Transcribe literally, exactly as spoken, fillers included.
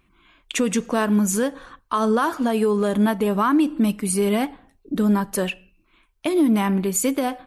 Çocuklarımızı Allah'la yollarına devam etmek üzere donatır. En önemlisi de